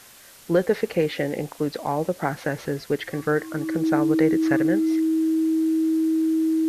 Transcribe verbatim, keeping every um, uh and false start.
Lithification includes all the processes which convert unconsolidated sediments